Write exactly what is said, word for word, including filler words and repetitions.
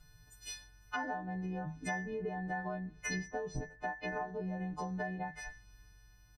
Ala mendio, galbidean dagoen kristau sekta erraldoiaren kondairak.